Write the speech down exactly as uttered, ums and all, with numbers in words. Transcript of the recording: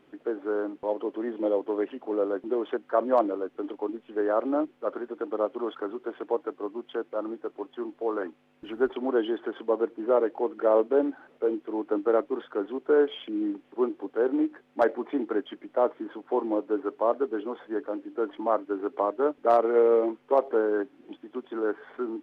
afecteze autoturismele, autovehiculele, deoseb camioanele. Pentru condiții de iarnă, datorită temperaturilor scăzute, se poate produce pe anumite porțiuni polei. Județul Mureș este sub avertizare cod galben pentru temperaturi scăzute și vânt puternic, mai puțin precipitații sub formă de zăpadă, deci nu o să fie cantități mari de zăpadă, dar toate instituțiile sunt